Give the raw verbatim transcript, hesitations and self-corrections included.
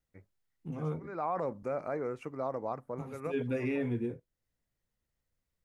ده آه، شغل العرب ده، ايوه ده شغل العرب، عارفه انا بس يبقى جربته. جامد يعني.